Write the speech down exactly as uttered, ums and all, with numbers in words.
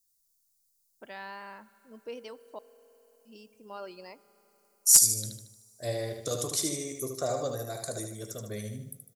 pra não perder o foco, o ritmo ali, né? Sim. É, tanto que eu tava, né, na academia também,